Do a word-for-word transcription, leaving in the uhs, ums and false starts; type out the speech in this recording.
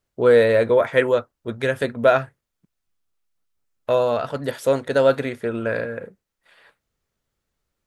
واجواء حلوه والجرافيك بقى. اه اخد لي حصان كده واجري في ال